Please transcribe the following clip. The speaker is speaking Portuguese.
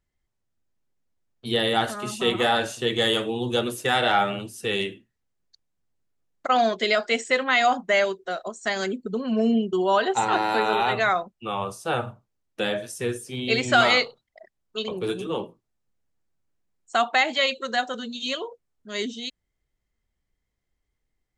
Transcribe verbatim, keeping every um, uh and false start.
E aí acho que Aham. chega, chega em algum lugar no Ceará, não sei. Pronto, ele é o terceiro maior delta oceânico do mundo. Olha só que coisa Ah, legal. nossa, deve ser Ele assim só é uma, uma coisa de lindo. louco. Só perde aí pro delta do Nilo, no Egito.